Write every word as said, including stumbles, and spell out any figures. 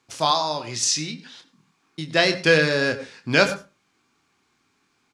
fort ici, d'être euh, neuf.